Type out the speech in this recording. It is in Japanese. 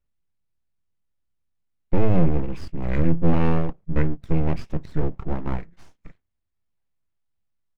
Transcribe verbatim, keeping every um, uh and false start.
そうですね。英語は勉強はした記憶はないですね。